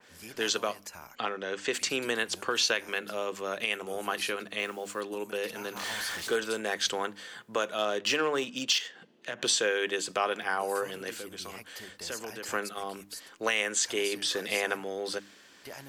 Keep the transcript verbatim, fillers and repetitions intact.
there's about, I don't know, fifteen minutes per segment of uh, animal. I might show an animal for a little bit and then go to the next one. But uh, generally each episode is about an hour, and they focus on several different um, landscapes and animals.